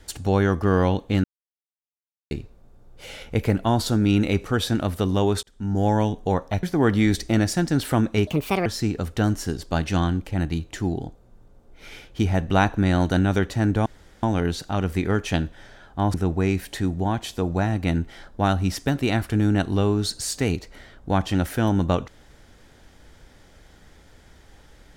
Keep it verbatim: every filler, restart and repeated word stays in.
boy or girl in the It can also mean a person of the lowest moral or ethics. Here's the word used in a sentence from A Confederacy of Dunces by John Kennedy Toole. He had blackmailed another ten dollars out of the urchin, also the waif to watch the wagon while he spent the afternoon at Lowe's State watching a film about